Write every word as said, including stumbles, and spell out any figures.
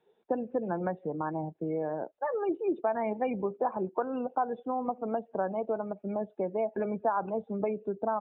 سلسلنا المشي معناها في ما يجيش معناها يغيبوا الساحل الكل، قال شنو ما فماش ترانات ولا ما فماش كذا ولا ما يساعدناش نبيتوا تران